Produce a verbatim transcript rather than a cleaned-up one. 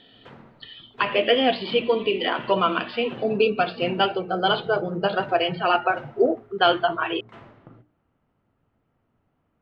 Aquest exercici contindrà, com a màxim, un vint per cent del total de les preguntes referents a la part u del temari.